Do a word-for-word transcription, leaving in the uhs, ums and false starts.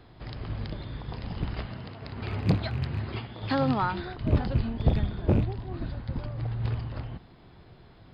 他说什么？他说停止跟。